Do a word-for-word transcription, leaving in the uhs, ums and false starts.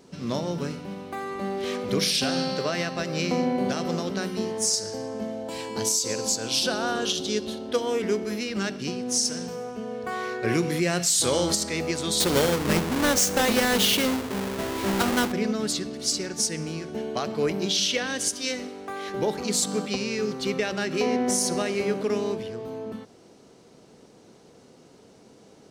новой. Душа твоя по ней давно томится, а сердце жаждет той любви напиться. Любви отцовской, безусловной, настоящей. Она приносит в сердце мир, покой и счастье. Бог искупил тебя навек своею кровью.